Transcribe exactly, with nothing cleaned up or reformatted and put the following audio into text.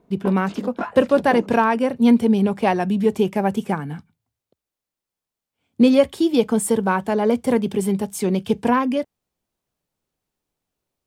diplomatico, per portare Prager niente meno che alla Biblioteca Vaticana. Negli archivi è conservata la lettera di presentazione che Prager